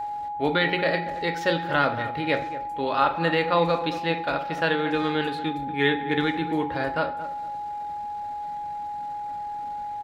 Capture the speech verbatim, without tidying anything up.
वो बैटरी का एक, एक सेल खराब है, ठीक है। तो आपने देखा होगा पिछले काफी सारे वीडियो में मैंने उसकी ग्रेविटी को उठाया था।